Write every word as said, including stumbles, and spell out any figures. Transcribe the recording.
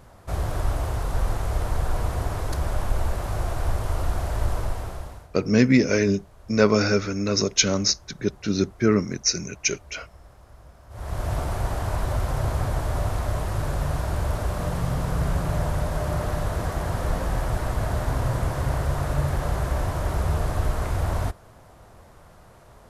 But maybe I'll never have another chance to get to the pyramids in Egypt.